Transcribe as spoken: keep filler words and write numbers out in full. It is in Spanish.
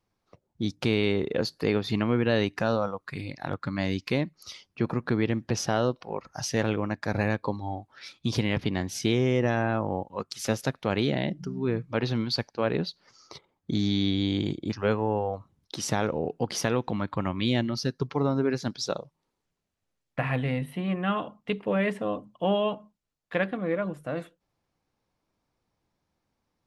y que, este, digo, si no me hubiera dedicado a lo que, a lo que me dediqué, yo creo que hubiera empezado por hacer alguna carrera como ingeniería financiera o, o quizás hasta actuaría, ¿eh? Tuve varios amigos actuarios y, y luego quizá, o, o quizá algo como economía, no sé, ¿tú por dónde hubieras empezado? Dale, sí, no, tipo eso. O creo que me hubiera gustado